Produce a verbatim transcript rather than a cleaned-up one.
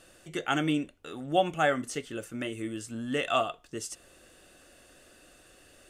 And I mean, one player in particular for me who was lit up this